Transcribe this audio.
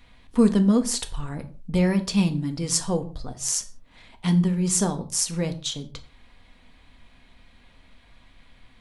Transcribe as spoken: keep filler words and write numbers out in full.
For the most part, their attainment is hopeless, and the results wretched.